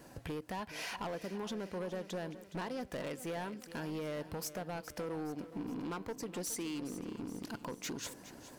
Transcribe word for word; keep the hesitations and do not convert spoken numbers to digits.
plieta, ale tak môžeme povedať, že Mária Terezia je postava, ktorú mám pocit, že si ako či už